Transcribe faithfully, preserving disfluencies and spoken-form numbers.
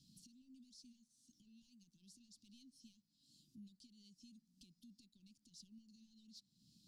Hacer la universidad online a través de la experiencia no quiere decir que tú te conectas a un ordenador